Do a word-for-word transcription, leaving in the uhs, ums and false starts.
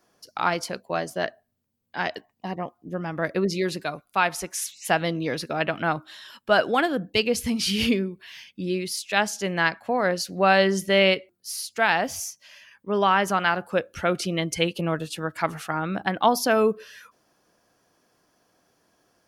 I took was that I, I don't remember. It was years ago, five, six, seven years ago. I don't know. But one of the biggest things you, you stressed in that course was that stress relies on adequate protein intake in order to recover from. And also